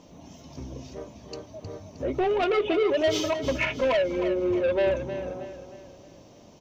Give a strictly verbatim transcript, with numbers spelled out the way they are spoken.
Eh kung ano, sige, wala naman ako magagawa. Eh,